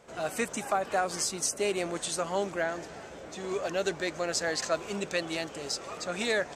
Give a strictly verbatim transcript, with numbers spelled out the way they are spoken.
a fifty-five thousand seat stadium, which is the home ground to another big Buenos Aires club, Independientes. So here,